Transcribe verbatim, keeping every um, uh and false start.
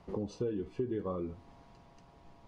Conseil fédéral.